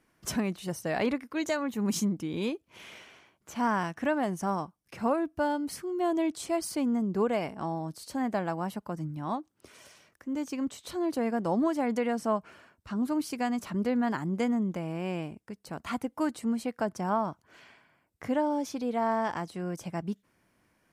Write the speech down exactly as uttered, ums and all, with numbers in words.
정해주셨어요. 아, 이렇게 꿀잠을 주무신 뒤. 자, 그러면서 겨울밤 숙면을 취할 수 있는 노래 어, 추천해달라고 하셨거든요. 근데 지금 추천을 저희가 너무 잘 드려서 방송 시간에 잠들면 안 되는데 그쵸? 다 듣고 주무실 거죠? 그러시리라 아주 제가 믿